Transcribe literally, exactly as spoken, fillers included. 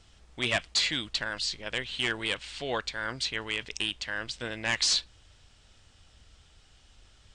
we have two terms together. Here we have four terms. Here we have eight terms. Then the next